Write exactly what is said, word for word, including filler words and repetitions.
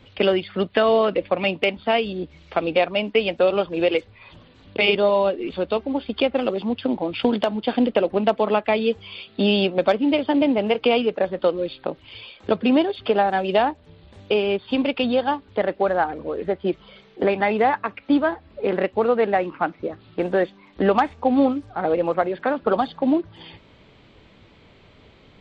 que lo disfruto de forma intensa y familiarmente y en todos los niveles. Pero sobre todo como psiquiatra lo ves mucho en consulta, mucha gente te lo cuenta por la calle y me parece interesante entender qué hay detrás de todo esto. Lo primero es que la Navidad eh, siempre que llega te recuerda algo, es decir, la Navidad activa el recuerdo de la infancia y entonces lo más común, ahora veremos varios casos, pero lo más común